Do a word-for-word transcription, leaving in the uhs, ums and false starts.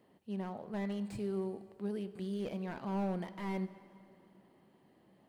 you know, learning to really be in your own. And